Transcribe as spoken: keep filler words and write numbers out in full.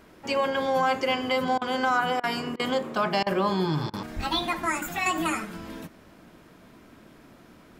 ஒன்று மூவாயிரத்தி ரெண்டு மூணு நாலு ஐந்துன்னு தொடரும்.